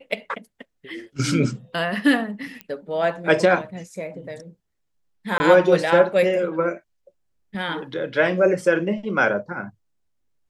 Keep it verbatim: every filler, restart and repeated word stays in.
तो बहुत मेरे को अच्छा, बहुत हंसी आई थी तभी। हाँ वह आप जो बोला, सर आपको थे एकदम। वह हाँ ड्राइंग वाले सर ने ही मारा था।